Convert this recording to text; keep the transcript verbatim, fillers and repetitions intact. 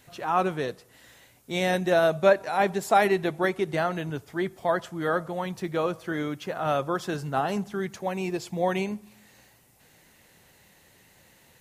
out of it. And uh, but I've decided to break it down into three parts. We are going to go through uh, verses nine through twenty this morning.